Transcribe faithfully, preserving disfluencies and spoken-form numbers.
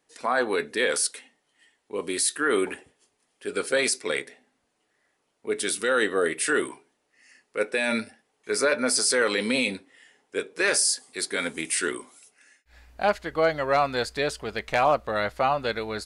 plywood disc will be screwed to the faceplate, which is very, very true. But then, does that necessarily mean that this is going to be true? After going around this disc with a caliper, I found that it was